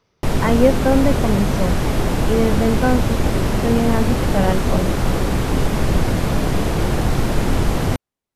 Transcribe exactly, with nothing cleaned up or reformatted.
Ahí es donde comenzó, y desde entonces soy un adicto al alcohol.